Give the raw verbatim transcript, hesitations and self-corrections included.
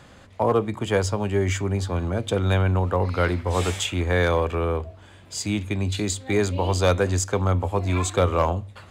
और अभी कुछ ऐसा मुझे इशू नहीं समझ में। चलने में नो डाउट गाड़ी बहुत अच्छी है और सीट के नीचे स्पेस बहुत ज़्यादा है जिसका मैं बहुत यूज़ कर रहा हूँ।